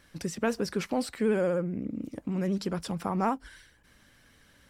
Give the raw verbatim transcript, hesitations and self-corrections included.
monter ses places parce que je pense que euh, mon ami qui est parti en pharma,